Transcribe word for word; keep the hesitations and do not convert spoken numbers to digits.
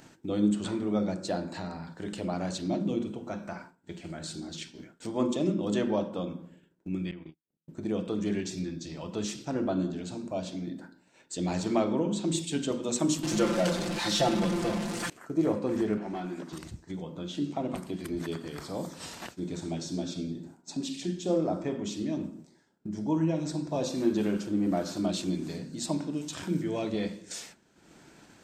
너희는 조상들과 같지 않다 그렇게 말하지만 너희도 똑같다 이렇게 말씀하시고요. 두 번째는 어제 보았던 본문 내용이 그들이 어떤 죄를 짓는지 어떤 심판을 받는지를 선포하십니다. 이제 마지막으로 삼십칠 절부터 삼십구 절까지 다시 한 번 더 그들이 어떤 죄를 범하는지 그리고 어떤 심판을 받게 되는지에 대해서 주님께서 말씀하십니다. 삼십칠 절 앞에 보시면 누구를 향해 선포하시는지를 주님이 말씀하시는데 이 선포도 참 묘하게